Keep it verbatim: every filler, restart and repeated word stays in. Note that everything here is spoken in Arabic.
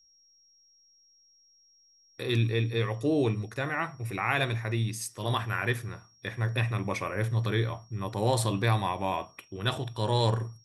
ال- ال- العقول مجتمعة، وفي العالم الحديث طالما احنا عرفنا، احنا احنا البشر عرفنا طريقة نتواصل بها مع بعض وناخد قرار